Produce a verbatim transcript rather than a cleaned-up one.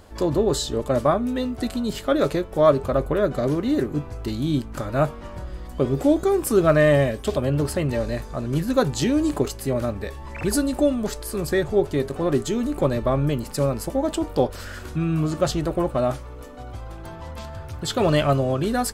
とどうしようかな。盤面的に光は結構あるから、これはガブリエル打っていいかな。これ無効貫通がね、ちょっとめんどくさいんだよね。あの、水がじゅうにこ必要なんで。水にコンボしつつの正方形ってことでじゅうにこね、盤面に必要なんで、そこがちょっと、うん、難しいところかな。しかもね、あの、リーダース